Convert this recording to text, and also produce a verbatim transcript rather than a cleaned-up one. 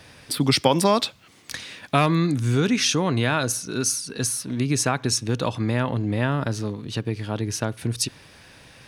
zu gesponsert? Ähm, würde ich schon, ja. Es ist, es, wie gesagt, es wird auch mehr und mehr. Also ich habe ja gerade gesagt, fünfzig